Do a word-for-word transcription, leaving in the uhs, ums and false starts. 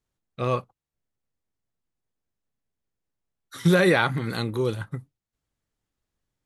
اه. لا يا عم، من انجولا.